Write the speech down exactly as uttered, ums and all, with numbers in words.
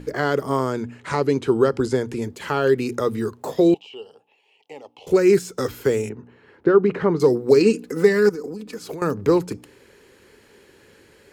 Add on having to represent the entirety of your culture in a place of fame. There becomes a weight there that we just weren't built to